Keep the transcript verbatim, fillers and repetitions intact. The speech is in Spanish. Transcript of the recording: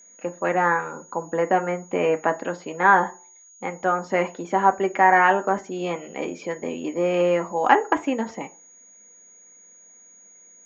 que fueran completamente patrocinadas. Entonces, quizás aplicar algo así en edición de videos o algo así, no sé.